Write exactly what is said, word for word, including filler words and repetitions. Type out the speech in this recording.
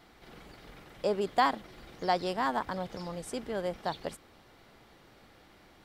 evitar la llegada a nuestro municipio de estas personas.